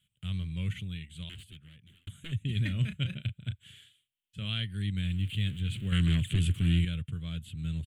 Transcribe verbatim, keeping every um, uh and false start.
I'm emotionally exhausted right now, you know? So I agree, man. You can't just wear them out physically. You got to provide some mental